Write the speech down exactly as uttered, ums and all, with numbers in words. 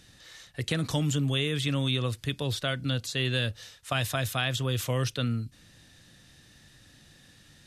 it kind of comes in waves. You know, you'll have people starting at, say, the five five fives away first, and